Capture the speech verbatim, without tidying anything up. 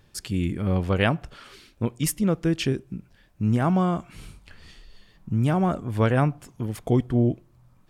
ски а, вариант. Но истината е, че няма, няма вариант, в който